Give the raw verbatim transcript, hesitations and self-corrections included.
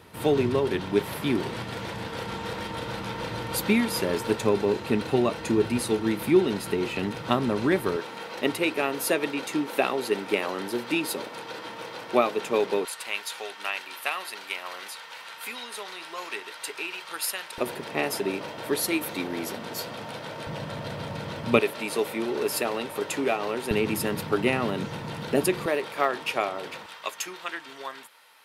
fully loaded with fuel. Spears says the towboat can pull up to a diesel refueling station on the river and take on seventy-two thousand gallons of diesel. While the towboat's tanks hold ninety thousand gallons, fuel is only loaded to eighty percent of capacity for safety reasons. But if diesel fuel is selling for two dollars and eighty cents per gallon, that's a credit card charge of two hundred one